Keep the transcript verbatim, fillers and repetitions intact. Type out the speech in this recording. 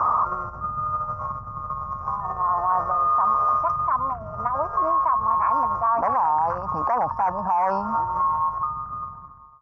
Sông, cách sông này nối với sông hồi nãy mình coi. Đúng rồi, thì có một sông thôi.